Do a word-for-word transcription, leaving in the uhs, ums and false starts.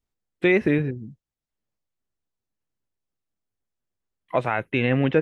Sí, sí, sí. O sea, tiene muchas